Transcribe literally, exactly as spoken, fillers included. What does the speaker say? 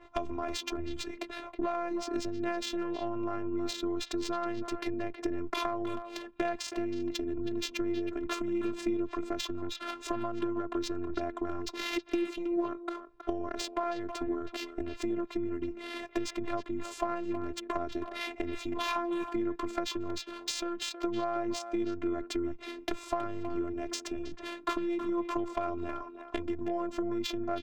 of Maestro Music. Rise is a national online resource designed to connect and empower backstage and administrative and creative theater professionals from underrepresented backgrounds. If you work or aspire to work in the theater community, this can help you find your next project. And if you hire theater professionals, search the Rise Theater Directory to find your next team. Create your profile now and get more information by